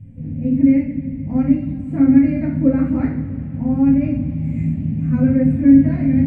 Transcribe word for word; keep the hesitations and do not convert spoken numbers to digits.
এখানে অনেক সামারে এটা খোলা হয়, অনেক ভালো রেস্টুরেন্টটা এখানে